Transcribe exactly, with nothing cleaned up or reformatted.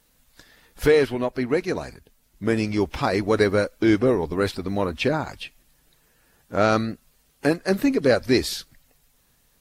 Fares will not be regulated, meaning you'll pay whatever Uber or the rest of them want to charge. Um, and, and think about this.